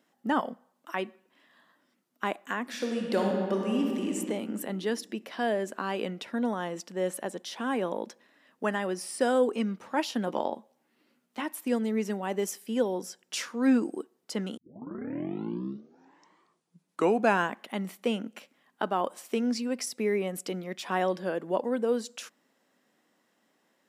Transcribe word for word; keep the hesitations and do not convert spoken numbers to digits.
No, I I actually don't believe these things. And just because I internalized this as a child when I was so impressionable, that's the only reason why this feels true to me. Go back and think about things you experienced in your childhood. What were those tr-